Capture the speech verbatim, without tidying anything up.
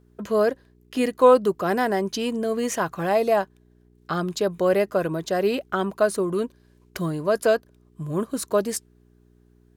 वर्सभर किरकोळ दुकानांनांची नवी सांखळ आयल्या, आमचे बरे कर्मचारी आमकां सोडून थंय वचत म्हूण हुसको दिस